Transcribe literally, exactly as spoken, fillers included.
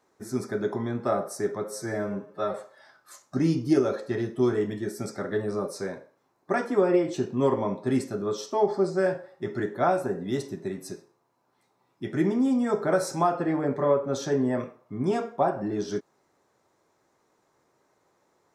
медицинской документации пациентов в пределах территории медицинской организации противоречит нормам триста двадцать шесть эф зэ и приказа двести тридцать. И применению к рассматриваемым правоотношениям не подлежит.